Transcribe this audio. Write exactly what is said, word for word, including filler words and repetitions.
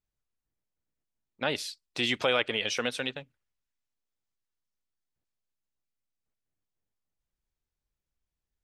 Nice. Did you play like any instruments or anything?